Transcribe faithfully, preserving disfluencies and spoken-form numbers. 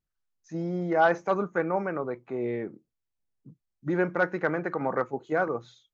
Sí, ha estado el fenómeno de que viven prácticamente como refugiados.